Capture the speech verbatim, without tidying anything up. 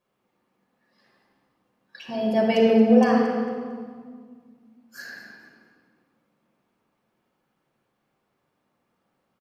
ใครจะไปรู้ล่ะ